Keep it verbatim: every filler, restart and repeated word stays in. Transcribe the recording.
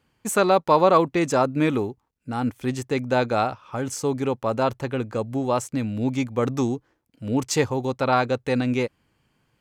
ಈ ಸಲ power outage ಆದ್ಮೇಲೂ ನಾನ್ fridge ತೆಗ್ದಾಗ ಹಳ್ಸೋಗಿರೋ ಪದಾರ್ಥಗಳ್ ಗಬ್ಬು ವಾಸ್ನೆ ಮೂಗಿಗ್ ಬಡ್ದು ಮೂರ್ಛೆ ಹೋಗೋ ಥರ ಆಗತ್ತೆ ನಂಗೆ.